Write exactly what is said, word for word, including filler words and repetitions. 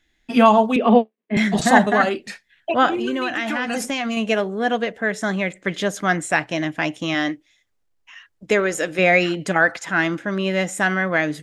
Y'all, we all saw the light. Well, you, you know what? I have us. to say, I'm going to get a little bit personal here for just one second, if I can. There was a very dark time for me this summer where I was